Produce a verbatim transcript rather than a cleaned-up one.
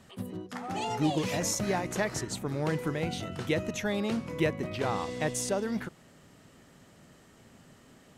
Google S C I Texas for more information. Get the training, get the job at Southern